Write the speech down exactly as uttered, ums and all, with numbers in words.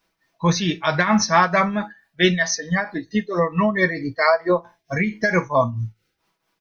Così ad Hans Adam venne assegnato il titolo non ereditario "Ritter von".